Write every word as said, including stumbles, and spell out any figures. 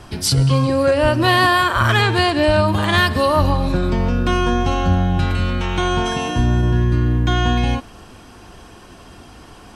Taking you with me, honey, baby, when I go home.